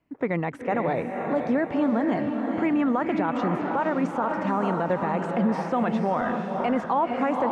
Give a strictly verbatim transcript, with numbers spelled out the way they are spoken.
For your next getaway, like European linen, premium luggage options, buttery soft Italian leather bags, and so much more. And it's all priced at